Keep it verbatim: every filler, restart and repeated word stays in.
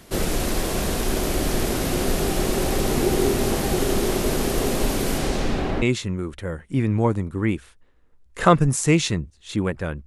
Compensation moved her, even more than grief. Compensation, she went on.